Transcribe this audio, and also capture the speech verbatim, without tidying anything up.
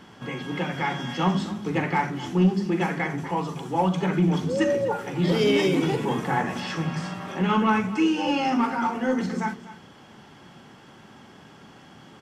We got a guy who jumps, we got a guy who swings, we got a guy who crawls up the walls. You gotta be more specific. And he's like, looking for a guy that shrinks. And I'm like, damn, I got all nervous because I